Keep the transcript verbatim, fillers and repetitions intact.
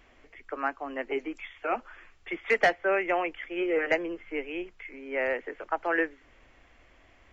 puis comment qu'on avait vécu ça. Puis suite à ça, ils ont écrit euh, la mini-série. Puis euh, c'est ça, quand on l'a vu,